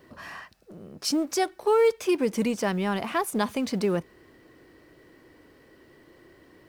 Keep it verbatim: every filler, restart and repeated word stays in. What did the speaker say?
진짜 꿀팁을 드리자면 it has nothing to do with